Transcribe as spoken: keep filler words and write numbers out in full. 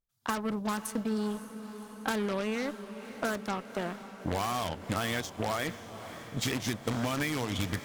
I would want to be a lawyer or a doctor. Wow. Can I ask why? Is it the money or is it the